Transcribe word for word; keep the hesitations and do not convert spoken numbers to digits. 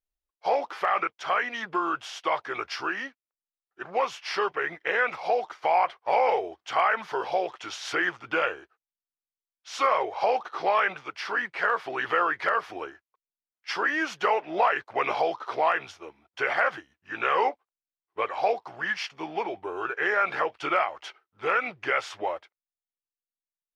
Hulk found a tiny bird stuck in a tree. It was chirping, and Hulk thought, oh, time for Hulk to save the day. So, Hulk climbed the tree carefully, very carefully. Trees don't like when Hulk climbs them. They're heavy, you know? But Hulk reached the little bird and helped it out. Then guess what?